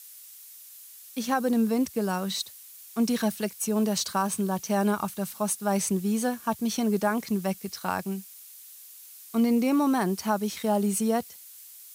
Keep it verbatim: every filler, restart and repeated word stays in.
Ich habe dem Wind gelauscht, und die Reflexion der Straßenlaterne auf der frostweißen Wiese hat mich in Gedanken weggetragen. Und in dem Moment habe ich realisiert,